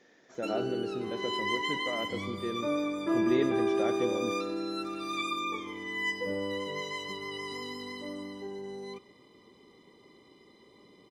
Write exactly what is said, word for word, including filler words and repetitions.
der Rasen ein bisschen besser verwurzelt war, hat das mit dem Problem mit dem Starkregen auch nicht.